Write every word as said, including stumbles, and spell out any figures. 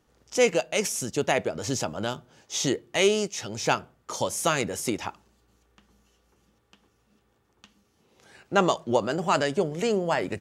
这个 x 就代表的是什么呢？是 a 乘上 cosine 的西塔。那么我们的话呢，用另外一个